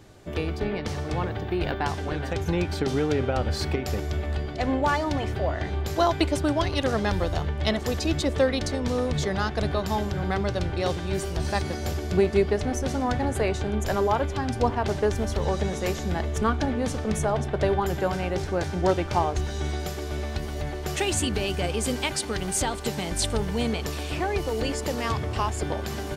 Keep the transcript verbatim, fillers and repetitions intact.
Engaging, and, and we want it to be about women. The techniques are really about escaping. And why only four? Well, because we want you to remember them. And if we teach you thirty-two moves, you're not going to go home and remember them and be able to use them effectively. We do businesses and organizations, and a lot of times we'll have a business or organization that's not going to use it themselves, but they want to donate it to a worthy cause. Tracy Vega is an expert in self-defense for women. Carry the least amount possible.